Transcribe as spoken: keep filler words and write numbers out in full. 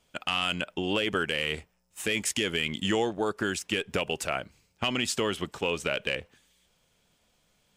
on Labor Day, Thanksgiving, your workers get double time? How many stores would close that day?